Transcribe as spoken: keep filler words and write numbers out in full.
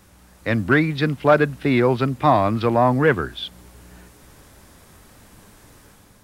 and breeds in flooded fields and ponds along rivers.